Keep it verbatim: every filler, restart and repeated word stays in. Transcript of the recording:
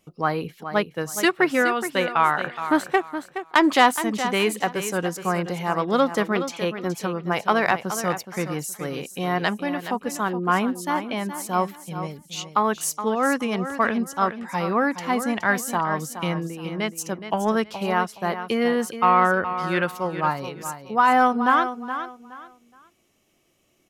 life, life like the like superheroes, the superheroes they are. They are. I'm Jess, I'm and Jess, today's and episode is going to have a little different take than some of my other episodes previously, and I'm going to focus on mindset and self-image. I'll explore the importance of prioritizing ourselves in the midst of all the chaos that is our beautiful lives, while not